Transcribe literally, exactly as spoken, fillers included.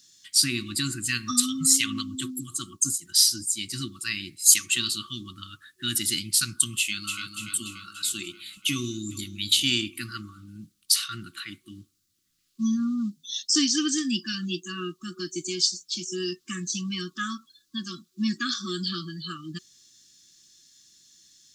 所以我就是这样，从小呢我就过着我自己的世界。就是我在小学的时候，我的哥哥姐姐已经上中学了，工作了，所以就也没去跟他们掺的太多。嗯，所以是不是你跟你的哥哥姐姐是其实感情没有到那种没有到很好很好的？